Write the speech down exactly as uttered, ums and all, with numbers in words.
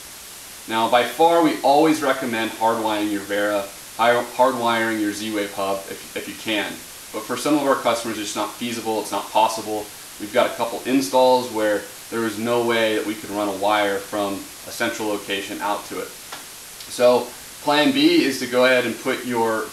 Now, by far, we always recommend hardwiring your Vera, hardwiring your Z-Wave hub if, if you can. But for some of our customers, it's not feasible, it's not possible. We've got a couple installs where there was no way that we could run a wire from a central location out to it. So plan B is to go ahead and put your